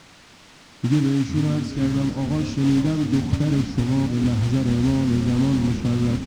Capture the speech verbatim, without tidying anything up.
دیگه بهشون عرض کردم آقا شنیدم دختر شما به محضر امام زمان مشرف